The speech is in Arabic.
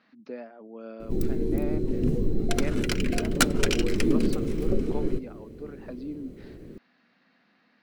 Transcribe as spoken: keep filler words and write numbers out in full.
إبداع و وفنان و وجامد جدًا وبيوصّل دور الكوميدي أو الدور الحزين